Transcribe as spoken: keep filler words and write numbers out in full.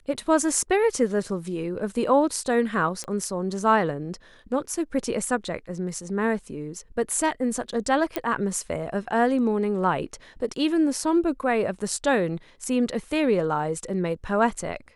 It was a spirited little view of the old stone house on Saunders Island, not so pretty a subject as Missus Merrithew's, but set in such a delicate atmosphere of early morning light that even the sombre grey of the stone seemed etherealized and made poetic.